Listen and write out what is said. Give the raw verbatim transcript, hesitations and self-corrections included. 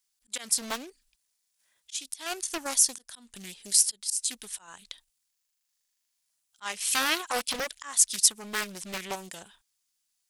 Gentlemen? She turned to the rest of the company, who stood stupefied. I fear I cannot ask you to remain with me longer.